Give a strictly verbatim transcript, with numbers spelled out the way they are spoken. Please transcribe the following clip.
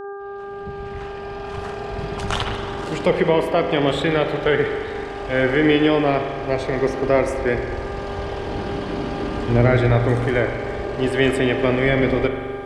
Już to chyba ostatnia maszyna tutaj wymieniona w naszym gospodarstwie. Na razie na tą chwilę nic więcej nie planujemy. To